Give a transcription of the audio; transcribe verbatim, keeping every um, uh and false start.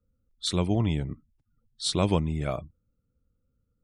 Slavonien, Slavonia.